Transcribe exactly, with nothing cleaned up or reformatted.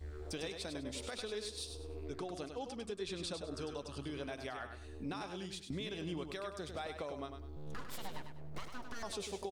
Terecht zijn er nu specialists. De Gold en Ultimate Editions hebben onthuld dat er gedurende het jaar na release meerdere nieuwe characters bijkomen. Passes voor